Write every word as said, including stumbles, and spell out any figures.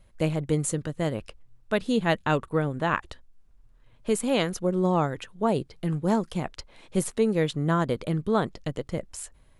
They had been sympathetic, but he had outgrown that. His hands were large, white, and well kept, his fingers knotted and blunt at the tips.